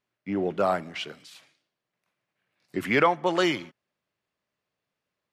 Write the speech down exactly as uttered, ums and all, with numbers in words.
you will die in your sins. If you don't believe